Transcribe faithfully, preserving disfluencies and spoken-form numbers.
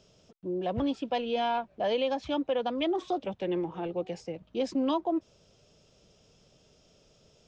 la municipalidad, la delegación, pero también nosotros tenemos algo que hacer y es no